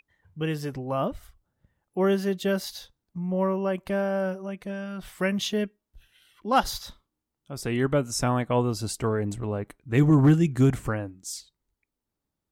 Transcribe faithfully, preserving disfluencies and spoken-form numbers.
but is it love, or is it just more like a like a friendship, lust? I'll say you're about to sound like all those historians were like, they were really good friends.